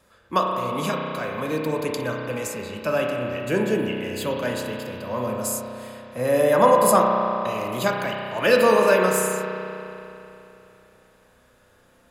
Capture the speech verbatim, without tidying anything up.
まあ、にひゃっかいおめでとう的なメッセージいただいているので、順々に紹介していきたいと思います。えー、山本さん、えー、にひゃっかいおめでとうございます。